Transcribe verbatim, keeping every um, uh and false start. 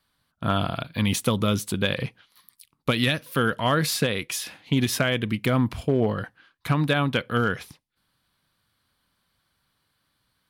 uh, and he still does today. But yet for our sakes, he decided to become poor, come down to earth,